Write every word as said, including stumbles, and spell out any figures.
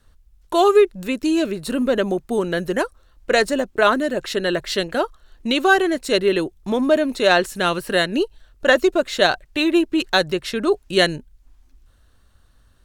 Covid ద్వితీయ విజృంభణ ముప్పు ఉన్నందున ప్రజల ప్రాణరక్షణ లక్ష్యంగా నివారణ చర్యలు ముమ్మరం చేయాల్సిన అవసరాన్ని ప్రతిపక్ష టిడిపి అధ్యక్షుడు ఎన్.